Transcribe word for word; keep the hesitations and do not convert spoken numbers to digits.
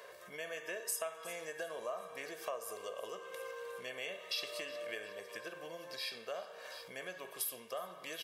Memede sarkmaya neden olan veri fazlalığı alıp memeye şekil verilmektedir. Bunun dışında meme dokusundan bir